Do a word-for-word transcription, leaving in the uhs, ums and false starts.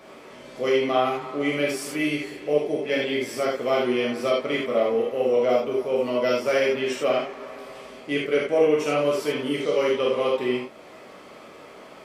kojima u ime svih okupljenih zahvaljujem za pripravu ovoga duhovnoga zajedništva i preporučamo se njihovoj dobroti